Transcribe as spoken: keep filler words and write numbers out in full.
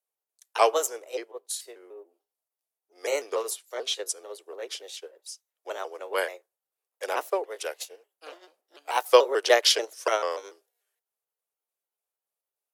I wasn't able to mend those friendships and those relationships when I went away. Right. And I felt rejection. Mm-hmm. I felt rejection from